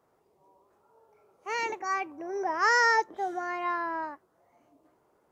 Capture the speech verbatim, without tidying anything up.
Hand काट दूंगा तुम्हारा।